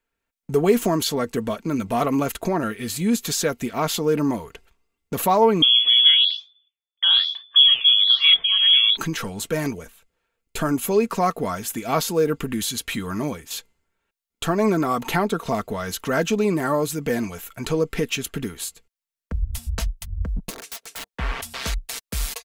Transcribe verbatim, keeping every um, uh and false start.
The Waveform Selector button in the bottom left corner is used to set the oscillator mode. The following controls bandwidth. Turned fully clockwise, the oscillator produces pure noise. Turning the knob counterclockwise gradually narrows the bandwidth until a pitch is produced.